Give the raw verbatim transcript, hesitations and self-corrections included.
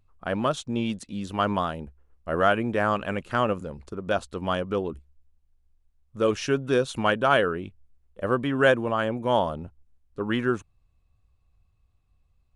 I must needs ease my mind by writing down an account of them to the best of my ability. Though should this, my diary, ever be read when I am gone, the readers